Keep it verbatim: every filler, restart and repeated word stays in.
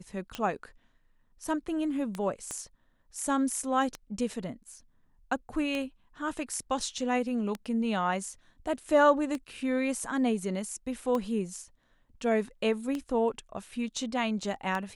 with her cloak, something in her voice, some slight diffidence, a queer, half-expostulating look in the eyes that fell with a curious uneasiness before his, drove every thought of future danger out of